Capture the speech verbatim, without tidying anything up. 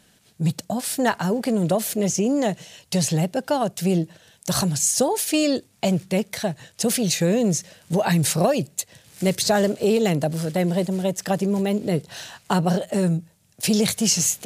mit offenen Augen und offenen Sinnen durchs Leben geht, weil da kann man so viel entdecken, so viel Schönes, wo einem freut. Nebst allem Elend, aber von dem reden wir jetzt gerade im Moment nicht. Aber ähm, vielleicht ist es